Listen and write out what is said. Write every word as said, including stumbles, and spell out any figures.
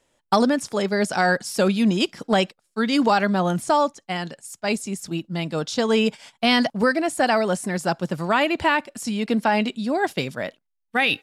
Element's flavors are so unique, like fruity watermelon salt and spicy sweet mango chili. And we're going to set our listeners up with a variety pack so you can find your favorite. Right.